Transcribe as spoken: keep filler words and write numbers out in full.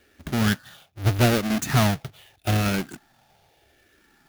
support, development help, uh,